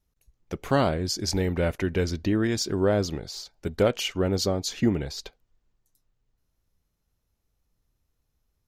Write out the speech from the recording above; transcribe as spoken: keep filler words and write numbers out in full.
The prize is named after Desiderius Erasmus, the Dutch Renaissance humanist.